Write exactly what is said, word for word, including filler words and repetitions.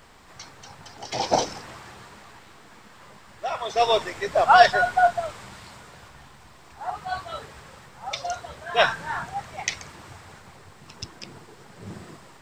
Vamos, Javote, que está mais.